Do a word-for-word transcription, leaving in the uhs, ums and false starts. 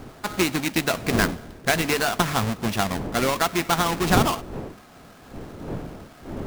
kafir itu kita tak kenal, kerana dia tak faham hukum syarak. Kalau orang kafir faham hukum syarak,